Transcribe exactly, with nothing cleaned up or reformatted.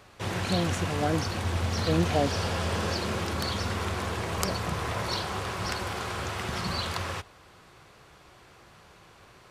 Okay, you see the one winged head.